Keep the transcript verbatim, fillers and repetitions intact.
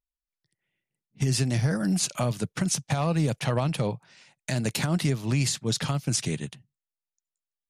His inheritance of the Principality of Taranto and the County of Lis was confiscated.